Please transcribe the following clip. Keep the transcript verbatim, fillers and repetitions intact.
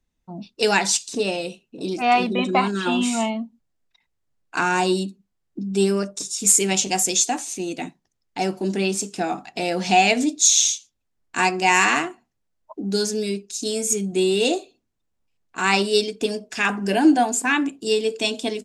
Eu acho que é. Ele, É aí ele é bem de pertinho, Manaus. é. Aí deu aqui que você vai chegar sexta-feira. Aí eu comprei esse aqui, ó. É o Revit H dois mil e quinze D. Aí ele tem um cabo grandão, sabe? E ele tem aquele